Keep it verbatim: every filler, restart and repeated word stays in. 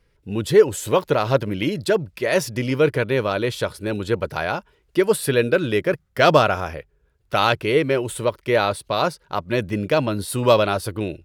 مجھے اس وقت راحت ملی جب گیس ڈیلیور کرنے والے شخص نے مجھے بتایا کہ وہ سلنڈر لے کر کب آ رہا ہے تاکہ میں اس وقت کے آس پاس اپنے دن کا منصوبہ بنا سکوں۔